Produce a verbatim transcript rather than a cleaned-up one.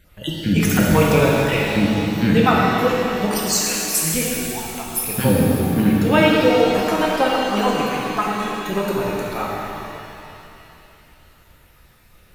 い, いくつかポイントがあって、うん、でまあこれ僕たちすげえ思ったんですけど、うん、とはいえなかなか日本で一般に届くまでとか